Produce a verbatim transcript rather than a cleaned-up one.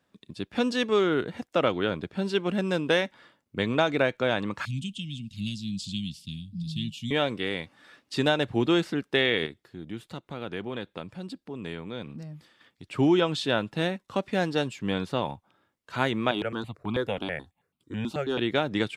이제 편집을 했더라고요. 근데 편집을 했는데 맥락이랄까요? 아니면 강조점이 좀 달라지는 지점이 있어요. 음. 제일 중요한 게 지난해 보도했을 때 그 뉴스타파가 내보냈던 편집본 내용은 네. 조우영 씨한테 커피 한 잔 주면서 가 임마 이러면서 보내더래. 윤석열이가 네가